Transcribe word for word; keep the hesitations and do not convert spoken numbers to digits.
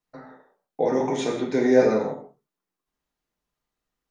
Oroko santutegia dago.